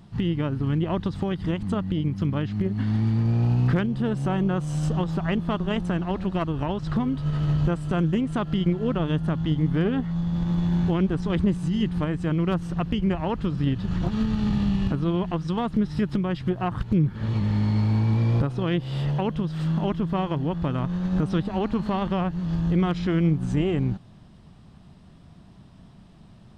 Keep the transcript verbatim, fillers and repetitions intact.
abbiege, also wenn die Autos vor euch rechts abbiegen zum Beispiel, könnte es sein, dass aus der Einfahrt rechts ein Auto gerade rauskommt, das dann links abbiegen oder rechts abbiegen will und es euch nicht sieht, weil es ja nur das abbiegende Auto sieht. Also auf sowas müsst ihr zum Beispiel achten, dass euch Autos, Autofahrer, hoppala, dass euch Autofahrer immer schön sehen.